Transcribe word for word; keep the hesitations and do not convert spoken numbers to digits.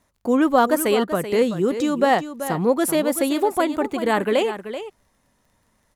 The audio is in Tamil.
குழுவாக செயல்பட்டு யூட்யூப சமூக சேவை செய்யவும் பயன்படுத்துகிறார்களே